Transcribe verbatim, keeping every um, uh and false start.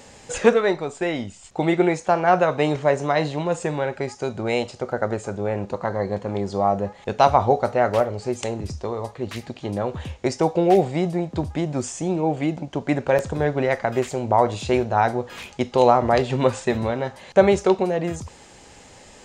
Tudo bem com vocês? Comigo não está nada bem, faz mais de uma semana que eu estou doente, tô com a cabeça doendo, tô com a garganta meio zoada. Eu tava rouco até agora, não sei se ainda estou, eu acredito que não. Eu estou com o ouvido entupido, sim, ouvido entupido, parece que eu mergulhei a cabeça em um balde cheio d'água e tô lá mais de uma semana. Também estou com o nariz...